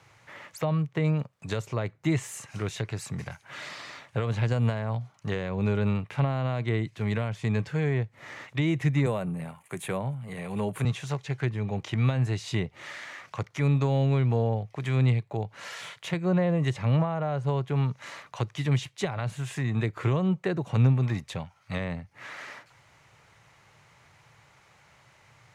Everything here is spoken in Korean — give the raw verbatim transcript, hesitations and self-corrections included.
Something just like this로 시작했습니다. 여러분 잘 잤나요? 예, 오늘은 편안하게 좀 일어날 수 있는 토요일이 드디어 왔네요. 그렇죠? 예, 오늘 오프닝 추석 체크해 주인공 김만세 씨 걷기 운동을 뭐 꾸준히 했고 최근에는 이제 장마라서 좀 걷기 좀 쉽지 않았을 수 있는데 그런 때도 걷는 분들 있죠. 예.